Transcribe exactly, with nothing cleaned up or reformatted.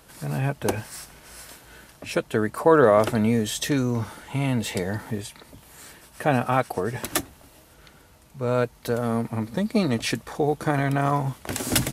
Then I have to shut the recorder off and use two hands here. It's kind of awkward, but um, I'm thinking it should pull kind of now.